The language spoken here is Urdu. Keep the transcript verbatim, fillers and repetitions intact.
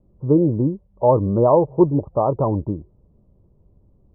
سوئنگ لی اور میاؤ خود مختار کاؤنٹی